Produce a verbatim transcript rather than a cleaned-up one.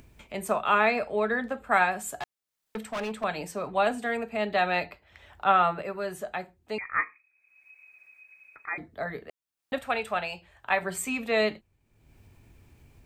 And so I ordered the press of twenty twenty. So it was during the pandemic. Um, it was, I think, I, or end of twenty twenty. I received it